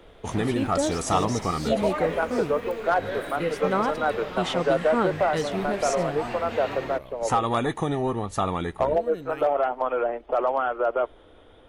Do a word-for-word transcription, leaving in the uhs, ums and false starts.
نمیدین هست چرا سلام میکنم بهتون. If not, he shall be hung as you have said. سلام علیکم قربان. سلام علیکم. آقا بسم الله الرحمن الرحیم. سلام و عرض ادب.